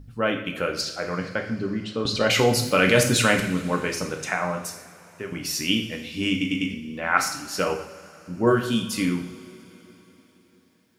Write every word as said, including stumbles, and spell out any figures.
right? Because I don't expect him to reach those thresholds. But I guess this ranking was more based on the talent that we see, and he nasty. So were he to